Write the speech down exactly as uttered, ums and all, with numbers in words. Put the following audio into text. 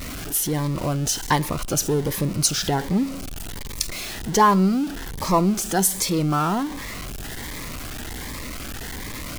und einfach das Wohlbefinden zu stärken. Dann kommt das Thema